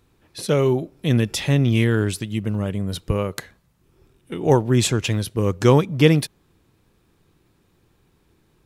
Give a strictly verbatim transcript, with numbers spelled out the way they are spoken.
So in the ten years that you've been writing this book or researching this book, going, getting to